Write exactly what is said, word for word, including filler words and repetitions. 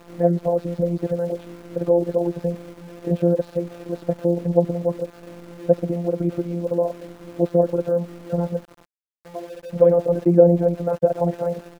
Very policy plays in the language, but the goal is always the same. To ensure a safe, respectful, and welcoming workplace. Let's begin with a brief review of the law. We'll start with the term harassment. Join us on this e-learning journey to master atomic science.